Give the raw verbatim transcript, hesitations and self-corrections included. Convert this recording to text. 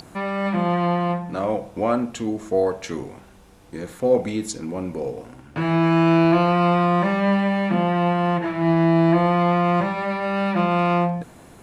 Now one, two, four, two. We have four beats in one bow.